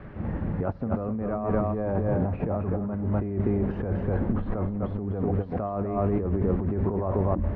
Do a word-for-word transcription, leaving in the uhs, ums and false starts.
Já jsem velmi rád, že naše argumenty před ústavním soudem obstály. Chtěl bych poděkovat